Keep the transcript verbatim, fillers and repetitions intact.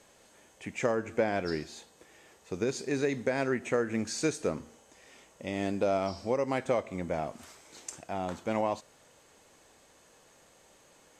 to charge batteries. So this is a battery charging system. And uh, what am I talking about? Uh, it's been a while.